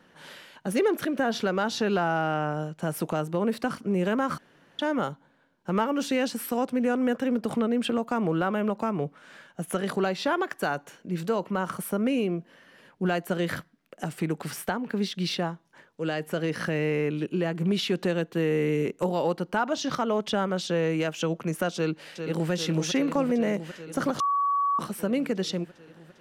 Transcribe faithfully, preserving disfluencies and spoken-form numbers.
אז אם הם צריכים את ההשלמה של התעסוקה, אז בואו נפתח, נראה מה שמה. אמרנו שיש עשרות מיליון מטרים מתוכננים שלא קמו, למה הם לא קמו? אז צריך אולי שמה קצת לבדוק מה החסמים, אולי צריך אפילו סתם כביש גישה, אולי צריך אה, להגמיש יותר את אה, הוראות הטבע שחלות שם, שיאפשרו כניסה של עירובי שימושים כל מיני, צריך לחשוב חסמים כדי שהם